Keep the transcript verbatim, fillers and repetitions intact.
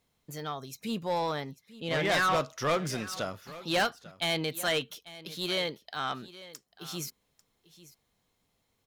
and all these people, and you know, well, yeah, now it's about drugs and stuff. Yep, and, stuff. and it's yep. like and it's he didn't. Um, he didn't. Um, he's he's